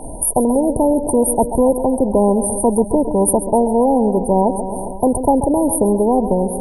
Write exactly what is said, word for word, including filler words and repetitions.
and military chief appeared on the dance for the purpose of overawing the judge and countenacing the rebels.